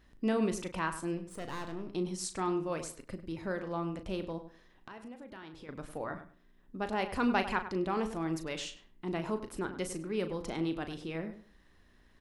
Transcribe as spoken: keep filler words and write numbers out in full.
"No, Mister Casson," said Adam, in his strong voice that could be heard along the table. "I've never dined here before. But I come by Captain Donnithorne's wish, and I hope it's not disagreeable to anybody here."